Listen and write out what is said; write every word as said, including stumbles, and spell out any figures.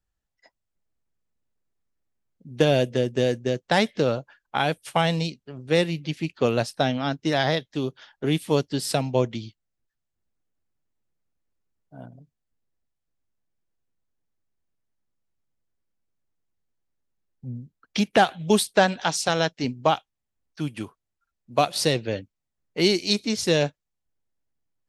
the the the the title, I find it very difficult last time until I had to refer to somebody. Uh, Kitab Bustan As-Salatin, bab tujuh, bab seven. It, it is a